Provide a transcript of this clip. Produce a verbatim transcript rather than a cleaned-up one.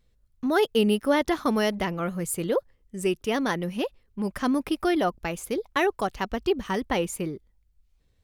মই এনেকুৱা এটা সময়ত ডাঙৰ হৈছিলো যেতিয়া মানুহে মুখামুখিকৈ লগ পাইছিল আৰু কথা পাতি ভাল পাইছিল।